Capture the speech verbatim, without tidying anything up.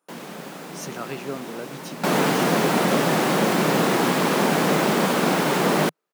C'est la région de l'Abitibi.